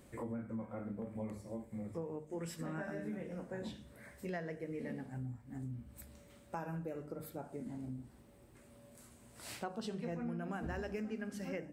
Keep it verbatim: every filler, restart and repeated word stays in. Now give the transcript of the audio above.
Comment na makano ba molusok? Oo, puros mga ano, nilalagyan nila ng ano, ng parang velcro flap yung ano. Tapos yung head mo naman, lalagyan din ng sa head.